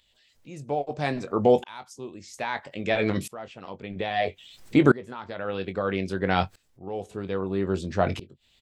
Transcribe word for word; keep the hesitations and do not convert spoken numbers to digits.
These bullpens are both absolutely stacked, and getting them fresh on opening day. If Bieber gets knocked out early, the Guardians are going to roll through their relievers and try to keep